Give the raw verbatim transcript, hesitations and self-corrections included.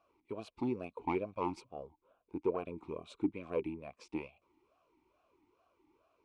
It was plainly quite impossible that the wedding clothes could be ready next day.